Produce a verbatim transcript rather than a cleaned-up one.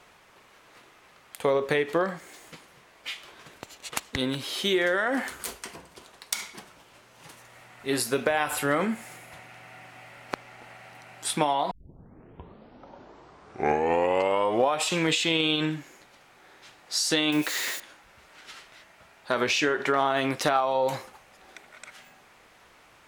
toilet paper. In here is the bathroom. Small. Uh, washing machine, sink, have a shirt drying towel,